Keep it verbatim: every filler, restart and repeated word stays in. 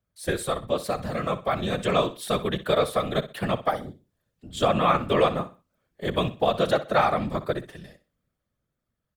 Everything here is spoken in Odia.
ସେ ସର୍ବସାଧାରଣ ପାନୀୟ ଜଳ ଉତ୍ସଗୁଡ଼ିକର ସଂରକ୍ଷଣ ପାଇଁ ଜନ ଆନ୍ଦୋଳନ ଏବଂ ପଦଯାତ୍ରା ଆରମ୍ଭ କରିଥିଲେ।